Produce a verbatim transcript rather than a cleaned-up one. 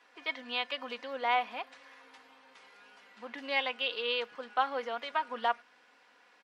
তেতিয়া ধুনীয়াকৈ গুলিটো ওলাই আহে। বহুত ধুনীয়া লাগে এই ফুলপাহ হৈ যাওঁতে। এইবাৰ গোলাপ